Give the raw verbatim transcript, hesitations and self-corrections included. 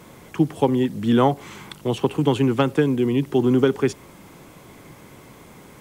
tout premier bilan. On se retrouve dans une vingtaine de minutes pour de nouvelles précisions.